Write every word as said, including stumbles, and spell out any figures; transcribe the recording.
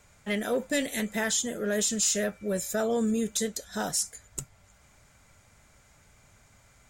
An open and passionate relationship with fellow mutant Husk.